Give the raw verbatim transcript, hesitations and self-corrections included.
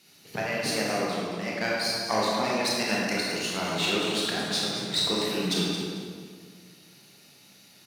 A diferència de les olmeques, els maies tenen textos religiosos que han sobreviscut fins avui.